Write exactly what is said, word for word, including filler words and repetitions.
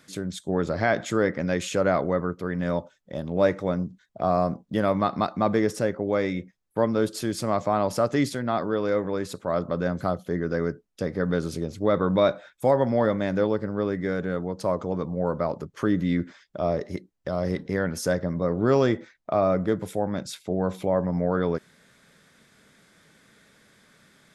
Eastern scores a hat trick, and they shut out Weber three nil in Lakeland. Um, you know, my, my, my biggest takeaway from those two semifinals, Southeastern, not really overly surprised by them. Kind of figured they would take care of business against Weber. But Florida Memorial, man, they're looking really good. Uh, we'll talk a little bit more about the preview uh, uh, here in a second. But really uh, good performance for Florida Memorial.